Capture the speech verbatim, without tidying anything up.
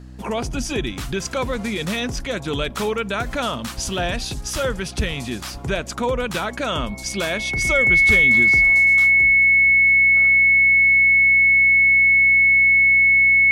across the city. Discover the enhanced schedule at coda.com slash service changes. That's coda.com slash service changes.